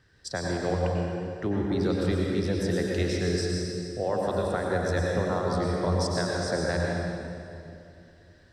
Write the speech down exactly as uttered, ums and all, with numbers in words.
Stanley Note, two rupees or three rupees in select cases, or for the fact that Zepto now is Unicorn Stamps and that